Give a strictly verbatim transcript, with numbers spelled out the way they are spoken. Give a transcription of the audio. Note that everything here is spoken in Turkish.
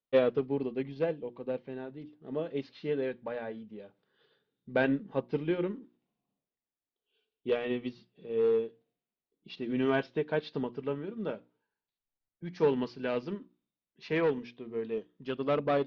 Hayatı burada da güzel. O kadar fena değil. Ama Eskişehir evet bayağı iyiydi ya. Ben hatırlıyorum. Yani biz e, işte üniversite kaçtım hatırlamıyorum da üç olması lazım. Şey olmuştu böyle Cadılar Bayramı